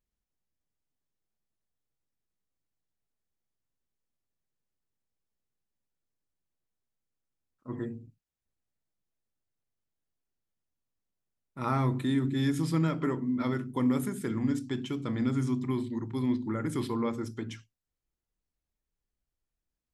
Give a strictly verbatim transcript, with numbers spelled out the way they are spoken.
Ok. Ah, ok, ok, eso suena, pero a ver, cuando haces el lunes pecho, ¿también haces otros grupos musculares o solo haces pecho?